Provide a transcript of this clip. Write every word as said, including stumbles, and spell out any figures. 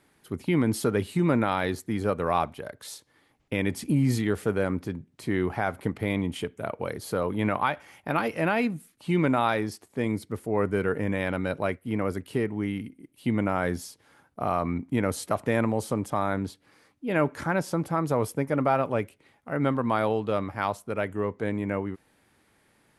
with humans, so they humanize these other objects, and it's easier for them to to have companionship that way. So, you know, I and I and I've humanized things before that are inanimate. Like, you know, as a kid, we humanize, um, you know, stuffed animals sometimes. You know, kind of sometimes I was thinking about it. Like, I remember my old um, house that I grew up in. You know, we